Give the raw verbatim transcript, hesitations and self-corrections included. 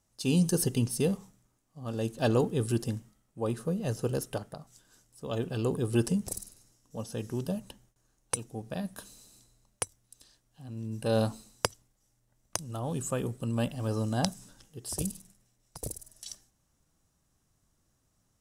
change the settings here, uh, like allow everything, Wi-Fi as well as data. So I will allow everything. Once I do that, I'll go back, and uh, now if I open my Amazon app, let's see.